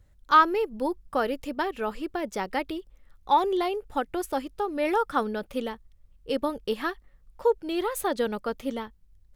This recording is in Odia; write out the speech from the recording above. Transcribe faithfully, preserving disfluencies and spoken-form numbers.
ଆମେ ବୁକ୍ କରିଥିବା ରହିବା ଜାଗାଟି ଅନ୍‌ଲାଇନ୍ ଫଟୋ ସହିତ ମେଳ ଖାଉନଥିଲା, ଏବଂ ଏହା ଖୁବ୍ ନିରାଶାଜନକ ଥିଲା।